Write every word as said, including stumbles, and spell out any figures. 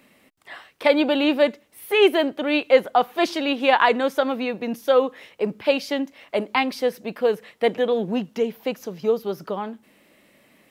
Can you believe it? Season three is officially here. I know some of you have been so impatient and anxious because that little weekday fix of yours was gone.